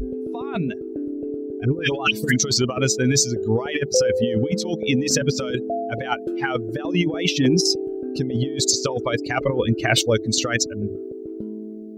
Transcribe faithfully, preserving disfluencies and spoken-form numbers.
fun and really a lot of different choices about us, then this is a great episode for you. We talk in this episode about how valuations can be used to solve both capital and cash flow constraints. And